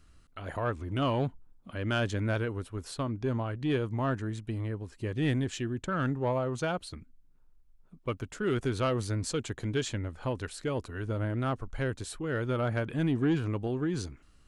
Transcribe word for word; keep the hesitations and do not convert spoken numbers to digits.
I hardly know. I imagine that it was with some dim idea of Marjorie's being able to get in if she returned while I was absent. But the truth is I was in such a condition of helter-skelter that I am not prepared to swear that I had any reasonable reason.